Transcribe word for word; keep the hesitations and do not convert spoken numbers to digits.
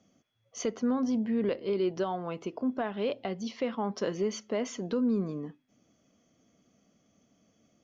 Cette mandibule et les dents ont été comparées à différentes espèces d'hominines.